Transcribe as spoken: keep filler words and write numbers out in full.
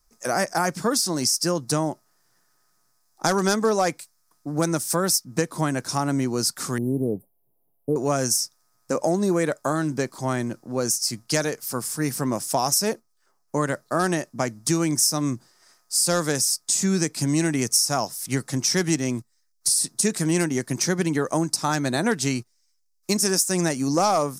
And I, I personally still don't. I remember like when the first Bitcoin economy was created, it was the only way to earn Bitcoin was to get it for free from a faucet or to earn it by doing some service to the community itself. You're contributing to community. You're contributing your own time and energy into this thing that you love